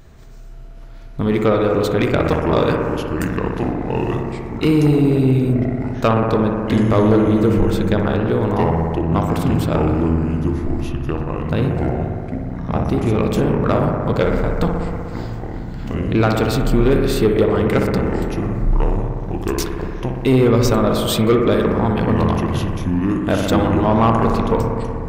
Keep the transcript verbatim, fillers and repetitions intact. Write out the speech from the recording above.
Non mi ricordo di averlo scaricato, vabbè. Scaricato, vabbè. E intanto metto in pausa il video, forse che è meglio o no? No, forse non serve. Il video, forse che è meglio. Dai, avanti, più veloce, bravo, ok, perfetto. Il launcher si chiude, si avvia Minecraft. Bravo, ok, perfetto. E basta andare su single player, mamma mia, quando no. Eh, facciamo una nuova mappa tipo